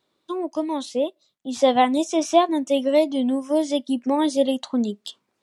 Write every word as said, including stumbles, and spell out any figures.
Quand les travaux ont commencé, il s'avère nécessaire d'intégrer de nouveaux équipements électroniques.